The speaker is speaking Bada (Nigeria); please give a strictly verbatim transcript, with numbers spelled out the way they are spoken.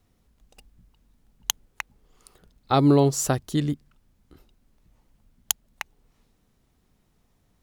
Amlong sakili.